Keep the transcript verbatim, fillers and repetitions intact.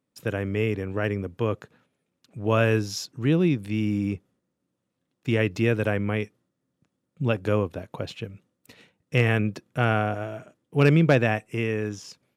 that I made in writing the book was really the the idea that I might let go of that question. And uh, what I mean by that is